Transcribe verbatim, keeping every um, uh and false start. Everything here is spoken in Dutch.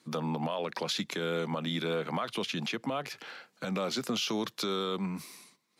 de normale klassieke manier gemaakt, zoals je een chip maakt. En daar zit een soort uh,